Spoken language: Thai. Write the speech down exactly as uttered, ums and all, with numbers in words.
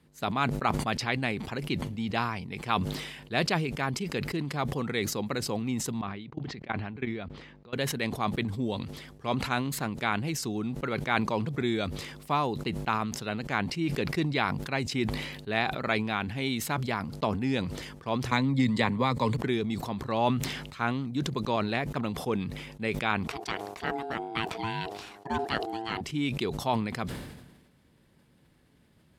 สามารถปรับมาใช้ในภารกิจนี้ได้นะครับและจากเหตุการณ์ที่เกิดขึ้นครับพลเรือเอกสมประสงค์นินสมัยผู้บัญชาการทหารเรือก็ได้แสดงความเป็นห่วงพร้อมทั้งสั่งการให้ศูนย์ปฏิบัติการกองทัพเรือเฝ้าติดตามสถานการณ์ที่เกิดขึ้นอย่างใกล้ชิดและรายงานให้ทราบอย่างต่อเนื่องพร้อมทั้งยืนยันว่ากองทัพเรือมีความพร้อมทั้งยุทโธปกรณ์และกำลังพลในการขจัดคราบน้ำมันในทะเลร่วมกับหน่วยงานที่เกี่ยวข้องนะครับ